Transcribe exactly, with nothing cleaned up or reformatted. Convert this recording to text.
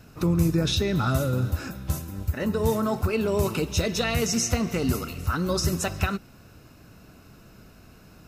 Un'idea scema. Prendono quello che c'è già esistente e lo rifanno senza cambiare.